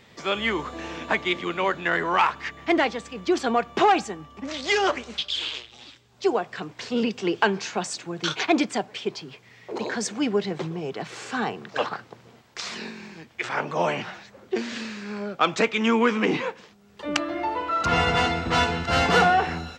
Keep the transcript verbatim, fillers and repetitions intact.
On you, I gave you an ordinary rock. And I just gave you some more poison. You, you are completely untrustworthy, and it's a pity, because we would have made a fine couple. If I'm going, I'm taking you with me.